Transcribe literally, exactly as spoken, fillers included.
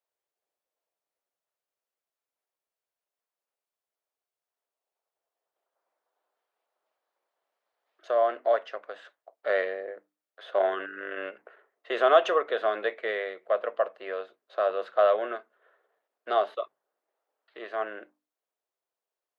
Son ocho, pues, eh, son... Sí, son ocho porque son de que cuatro partidos, o sea, dos cada uno. No, so- sí, son...